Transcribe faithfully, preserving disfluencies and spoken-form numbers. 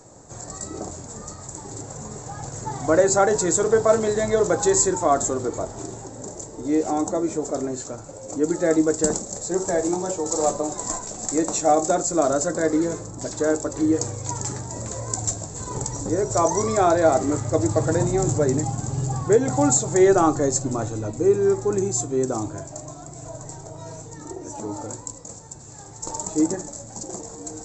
बड़े साढ़े छः सौ रुपये पर मिल जाएंगे और बच्चे सिर्फ आठ सौ रुपये पर। ये आँख का भी शो कर लें इसका, ये भी टैडी बच्चा है, सिर्फ टैडियों का शो करवाता हूँ। ये छापदार सलारा सा टैडी है, बच्चा है, पट्टी है। ये काबू नहीं आ रहे हाथ में, कभी पकड़े नहीं है उस भाई ने। बिल्कुल सफ़ेद आँख है इसकी माशाल्लाह, बिल्कुल ही सफ़ेद आँख है। ठीक है।